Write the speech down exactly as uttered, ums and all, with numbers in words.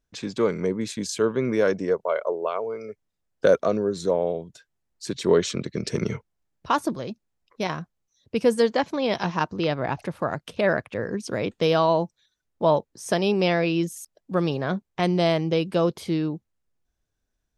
she's doing. Maybe she's serving the idea by allowing that unresolved situation to continue. Possibly. Yeah. Because there's definitely a happily ever after for our characters, right? They all, well, Sunny marries Romina, and then they go to